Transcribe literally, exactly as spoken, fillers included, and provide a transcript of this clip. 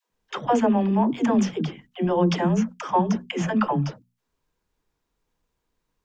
Trois amendements identiques, numéros quinze, trente et cinquante.